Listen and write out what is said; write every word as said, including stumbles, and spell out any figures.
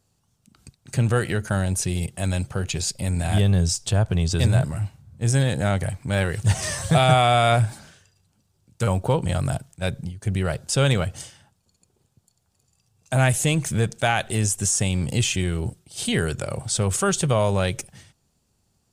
convert your currency and then purchase in that. Yen is Japanese, isn't in it? That, isn't it? Okay, there we go. uh, don't quote me on that. That you could be right. So anyway, and I think that that is the same issue here, though. So first of all, like